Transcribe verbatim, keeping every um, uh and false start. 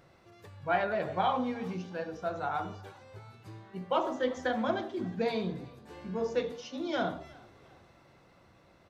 vai elevar o nível de estresse dessas aves, e possa ser que semana que vem, que você tinha